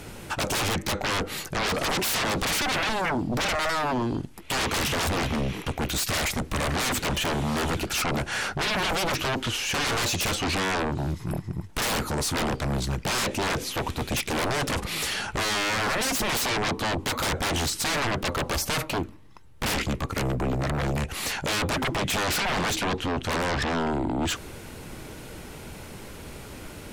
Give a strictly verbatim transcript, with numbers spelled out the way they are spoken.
отложить такое. Вот. А вот самое большое, ну, да, ну, тоже, конечно, возможно, какой-то страшный прорыв, там все, много какие-то шумы. Но я видно, что вот все она сейчас уже проехала своего, там, не знаю, пять лет, столько-то тысяч километров. Нет смысла, вот пока, опять же, с ценами, пока поставки, прежние, по крайней мере, были нормальные, прикупить шину, если вот она уже